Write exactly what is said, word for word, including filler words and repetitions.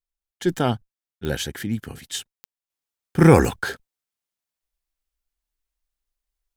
Czyta Leszek Filipowicz. Prolog.